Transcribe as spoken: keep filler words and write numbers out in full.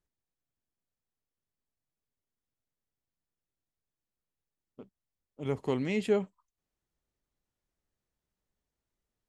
Los colmillos.